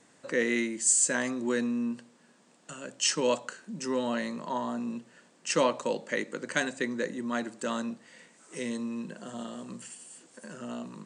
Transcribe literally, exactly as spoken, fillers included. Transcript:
a sanguine uh, chalk drawing on charcoal paper, the kind of thing that you might have done in um, um,